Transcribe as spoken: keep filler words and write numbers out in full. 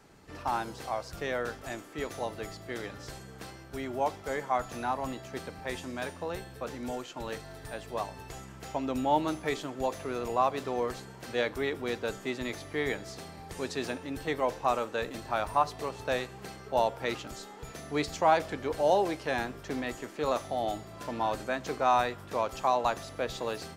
Times are scared and fearful of the experience. We work very hard to not only treat the patient medically, but emotionally as well. From the moment patients walk through the lobby doors, they agree with the dizzying experience, which is an integral part of the entire hospital stay for our patients. We strive to do all we can to make you feel at home, from our adventure guide to our child life specialist